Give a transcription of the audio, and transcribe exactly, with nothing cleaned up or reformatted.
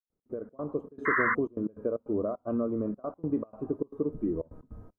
per quanto spesso confuso in letteratura, hanno alimentato un dibattito costruttivo.